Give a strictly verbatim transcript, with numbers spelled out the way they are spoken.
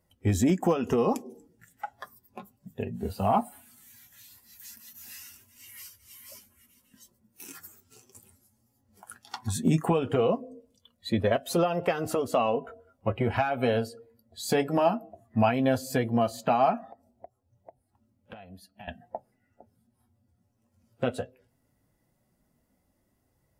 is equal to, take this off, is equal to, see the epsilon cancels out, what you have is sigma minus sigma star times n. That's it.